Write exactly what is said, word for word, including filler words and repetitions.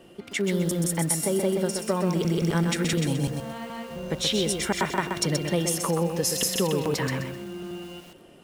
dreams and save us from the, the undreaming. But she is trapped in a place called the Storytime.